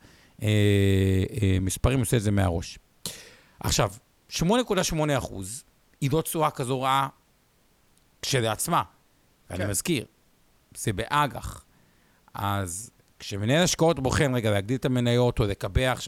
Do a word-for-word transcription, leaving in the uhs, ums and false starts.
מספרים עושה את זה מהראש. עכשיו, שמונה נקודה שמונה אחוז היא לא תשואה כזו רעה כשלעצמה, ואני מזכיר, זה באג"ח. אז כשמנהל השקעות בוחן רגע להגדיל את המניות או לקבח,